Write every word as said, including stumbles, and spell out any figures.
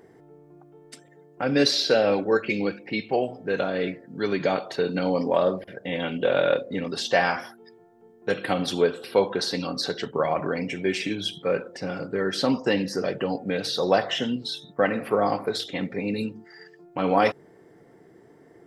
I miss uh, working with people that I really got to know and love, and uh, you know, the staff that comes with focusing on such a broad range of issues. But uh, there are some things that I don't miss: elections, running for office, campaigning. My wife